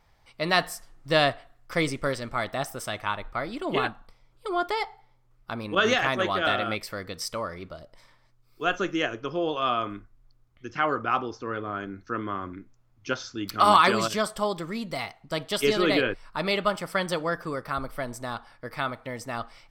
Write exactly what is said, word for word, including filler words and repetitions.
And that's the crazy person part. That's the psychotic part. You don't yeah. want you don't want that. I mean, well, you yeah, kind of like, want uh, that. It makes for a good story, but well, that's like the yeah, like the whole um, the Tower of Babel storyline from um, Justice League. Oh, I was just told to read that. Like just the it's other really day, good. I made a bunch of friends at work who are comic friends now or comic nerds now,